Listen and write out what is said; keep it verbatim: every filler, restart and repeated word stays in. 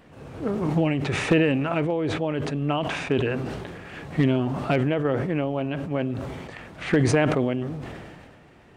wanting to fit in. I've always wanted to not fit in. You know, I've never, you know, when, when, for example, when